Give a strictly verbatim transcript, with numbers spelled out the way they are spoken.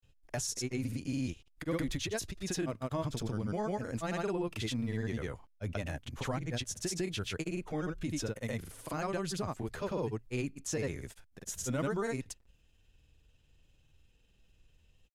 S A V E. Go to jets pizza dot com to learn more and find a location near you. Again, try Jets Signature eight corner pizza and five dollars off with code eight save. That's the number eight.